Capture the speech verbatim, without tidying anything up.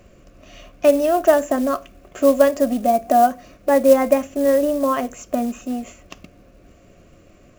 And new drugs are not proven to be better, but they are definitely more expensive.